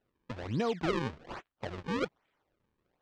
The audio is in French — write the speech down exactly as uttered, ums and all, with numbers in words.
No blue.